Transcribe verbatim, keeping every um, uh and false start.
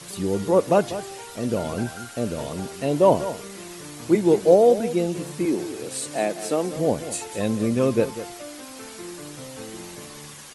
your budget, and on and on and on. We will all begin to feel this at some point, and we know that